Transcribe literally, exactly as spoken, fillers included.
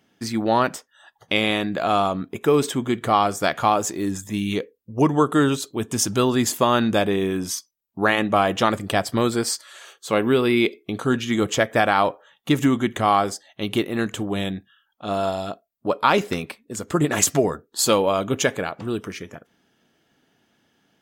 as you want, and um, it goes to a good cause. That cause is the Woodworkers with Disabilities Fund that is ran by Jonathan Katz-Moses. So I really encourage you to go check that out, give to a good cause, and get entered to win uh, what I think is a pretty nice board. So uh, go check it out. I really appreciate that.